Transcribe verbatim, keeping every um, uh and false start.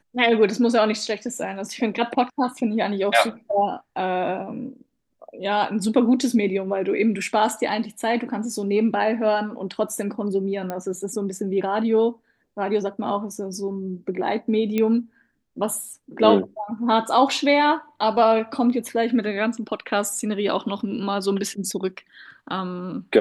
Na ja, gut, das muss ja auch nichts Schlechtes sein. Also ich finde gerade Podcast finde ich eigentlich auch Ja, super, ähm, ja, ein super gutes Medium, weil du eben, du sparst dir eigentlich Zeit, du kannst es so nebenbei hören und trotzdem konsumieren. Also es ist so ein bisschen wie Radio. Radio sagt man auch, ist ja so ein Begleitmedium, was, glaube mhm. ich, hat es auch schwer, aber kommt jetzt vielleicht mit der ganzen Podcast-Szenerie auch noch mal so ein bisschen zurück. Ähm,